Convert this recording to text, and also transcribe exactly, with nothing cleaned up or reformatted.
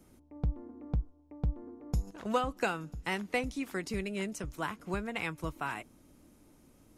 Welcome, and thank you for tuning in to Black Women Amplify.